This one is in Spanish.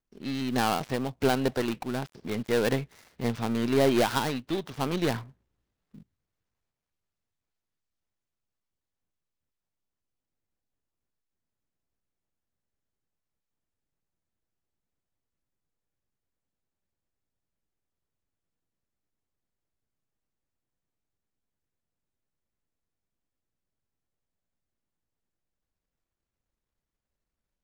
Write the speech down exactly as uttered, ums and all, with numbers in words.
Y nada, hacemos plan de películas bien chévere en familia. Y ajá, ¿y tú, tu familia?